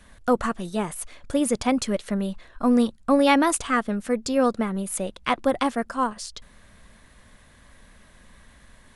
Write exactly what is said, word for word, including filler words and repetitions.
Oh, Papa, yes, please attend to it for me, only, only I must have him for dear old Mammy's sake, at whatever cost.